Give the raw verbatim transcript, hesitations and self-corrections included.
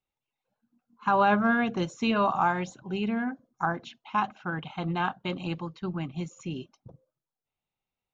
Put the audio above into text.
However, the C O R's leader, Arch Patford, had not been able to win his seat.